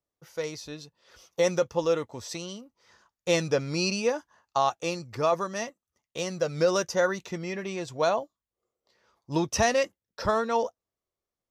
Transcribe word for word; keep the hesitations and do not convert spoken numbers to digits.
faces in the political scene, in the media, uh, in government, in the military community as well. Lieutenant Colonel